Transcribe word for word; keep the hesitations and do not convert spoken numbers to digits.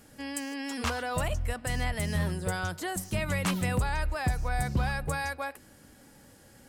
Mm, but I wake up and nothing's wrong. Just get ready for work, work, work, work, work, work.